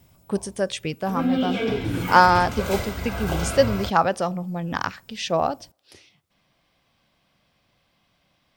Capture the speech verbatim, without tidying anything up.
kurze Zeit später haben wir dann äh, die Produkte gelistet und ich habe jetzt auch nochmal nachgeschaut.